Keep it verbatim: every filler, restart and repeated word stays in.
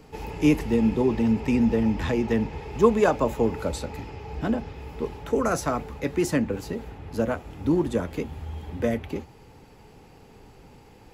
एक दिन, दो दिन, तीन दिन, ढाई दिन, जो भी आप अफोर्ड कर सकें, है ना। तो थोड़ा सा आप एपिसेंटर से ज़रा दूर जाके बैठ के